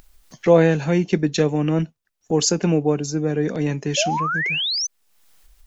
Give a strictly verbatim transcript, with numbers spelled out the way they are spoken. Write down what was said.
راه‌حل‌هایی که به جوانان فرصت مبارزه برای آیندهشان را بده